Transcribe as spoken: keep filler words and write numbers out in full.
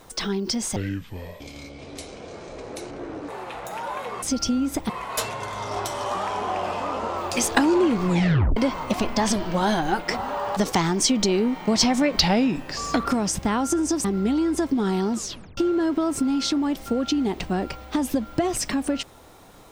It's time to save cities. It's only weird if it doesn't work. The fans who do whatever it takes. Across thousands of and millions of miles, T-Mobile's nationwide four G network has the best coverage